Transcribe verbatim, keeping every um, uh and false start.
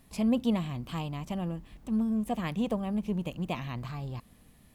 ฉันไม่กินอาหารไทยนะฉันเอาแต่มึงสถานที่ตรงนั้นมันคือมีแต่มีแต่อาหารไทยอะ